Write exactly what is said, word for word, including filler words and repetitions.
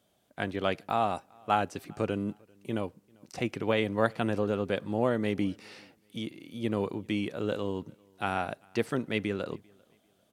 and you're like, ah, lads, if you put in, you know, take it away and work on it a little bit more, maybe, you, you know, it would be a little uh, different, maybe a little